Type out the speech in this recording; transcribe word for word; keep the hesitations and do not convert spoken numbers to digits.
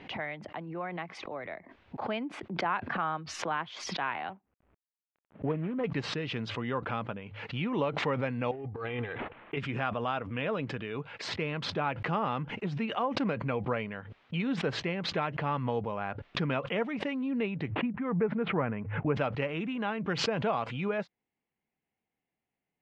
returns on your next order. Quince.com slash style. When you make decisions for your company, you look for the no-brainer. If you have a lot of mailing to do, Stamps dot com is the ultimate no-brainer. Use the Stamps dot com mobile app to mail everything you need to keep your business running with up to eighty-nine percent off U S